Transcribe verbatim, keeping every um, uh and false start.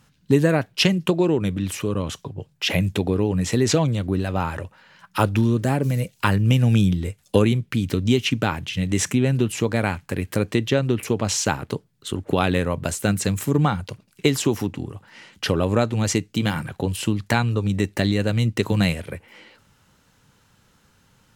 Le darà cento corone per il suo oroscopo. Cento corone, se le sogna quell'avaro. Ha dovuto darmene almeno mille. Ho riempito dieci pagine descrivendo il suo carattere e tratteggiando il suo passato, sul quale ero abbastanza informato, e il suo futuro. Ci ho lavorato una settimana, consultandomi dettagliatamente con R.